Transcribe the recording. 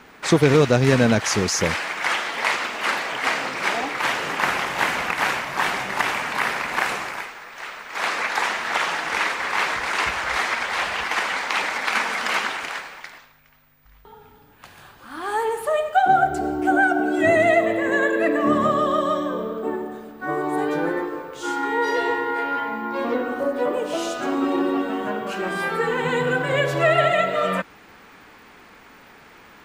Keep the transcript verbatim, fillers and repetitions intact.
Sauf erreur d'Ariane Anaxos.